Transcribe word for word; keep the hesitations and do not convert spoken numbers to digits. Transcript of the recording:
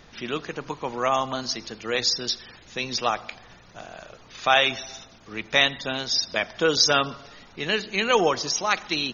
If you look at the book of Romans, it addresses things like uh, faith, repentance, baptism. In, in other words, it's like the